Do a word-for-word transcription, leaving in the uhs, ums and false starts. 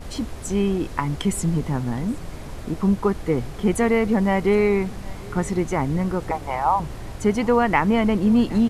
쉽지 않겠습니다만 이 봄꽃들 계절의 변화를 거스르지 않는 것 같네요. 제주도와 남해안은 이미 이